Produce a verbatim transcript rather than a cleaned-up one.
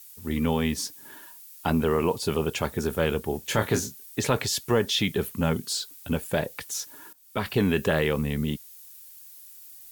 Renoise, and there are lots of other trackers available. Trackers, it's like a spreadsheet of notes and effects. Back in the day on the Amiga,